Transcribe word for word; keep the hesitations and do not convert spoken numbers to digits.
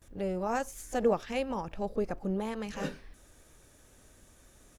หรือว่าสะดวกให้หมอโทรคุยกับคุณแม่ไหมคะ